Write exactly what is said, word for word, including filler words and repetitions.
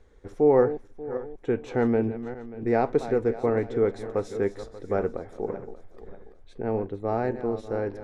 four to determine the opposite of the quantity two x plus six divided by four. So now we'll divide both sides